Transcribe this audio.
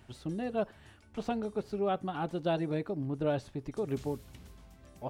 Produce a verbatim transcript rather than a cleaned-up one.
सुन्ने र प्रसङ्गको सुरुवातमा आज जारी भएको मुद्रास्फीतिको रिपोर्ट